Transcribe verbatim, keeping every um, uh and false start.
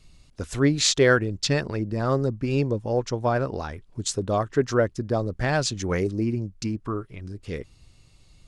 The three stared intently down the beam of ultraviolet light, which the doctor directed down the passageway leading deeper into the cave.